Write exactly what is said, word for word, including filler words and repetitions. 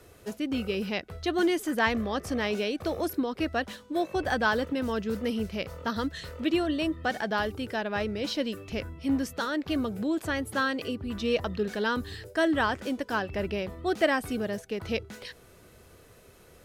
दी गई है। जब उन्हें सजाए मौत सुनाई गई तो उस मौके पर वो खुद अदालत में मौजूद नहीं थे, ताहम वीडियो लिंक पर अदालती कार्रवाई में शरीक थे। हिंदुस्तान के मकबूल साइंसदान ए पी जे अब्दुल कलाम कल रात इंतकाल कर गए। वो तिरासी बरस के थे।